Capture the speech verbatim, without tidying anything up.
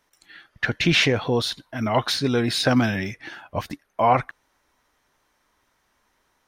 Tottiche hosts an auxiliary seminary of the Arch.